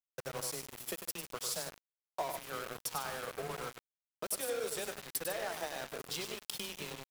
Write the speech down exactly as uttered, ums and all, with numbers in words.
that'll save you fifteen percent off your entire order. Let's go to his interview. Today I have Jimmy Keegan